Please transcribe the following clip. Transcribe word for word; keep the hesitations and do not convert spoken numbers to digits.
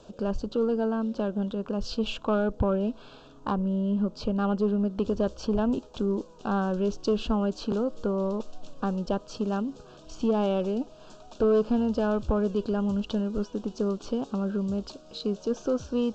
ক্লাসে চলে গেলাম। চার ঘন্টার ক্লাস শেষ করার পরে আমি হচ্ছে নামাজের রুমের দিকে যাচ্ছিলাম, একটু রেস্টের সময় ছিল তো আমি যাচ্ছিলাম সিআইআরে। তো এখানে যাওয়ার পরে দেখলাম অনুষ্ঠানের প্রস্তুতি চলছে। আমার roommate she is just so sweet,